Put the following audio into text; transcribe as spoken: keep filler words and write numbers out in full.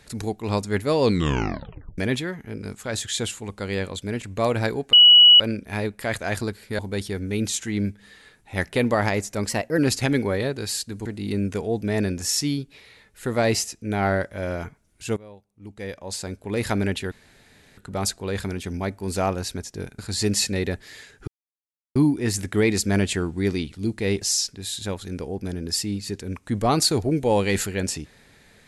Toen Brockel had, werd wel een manager. Een, een vrij succesvolle carrière als manager bouwde hij op. En hij krijgt eigenlijk ja, een beetje mainstream herkenbaarheid dankzij Ernest Hemingway. Hè? Dus de boek die in The Old Man and the Sea verwijst naar uh, zowel Luque als zijn collega-manager, Cubaanse collega-manager Mike Gonzalez met de gezinssnede Who is the greatest manager really? Luque. Dus zelfs in The Old Man and the Sea zit een Cubaanse honkbalreferentie.